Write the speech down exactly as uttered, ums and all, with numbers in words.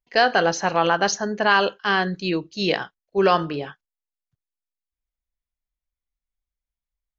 de la Serralada Central a Antioquia, Colòmbia.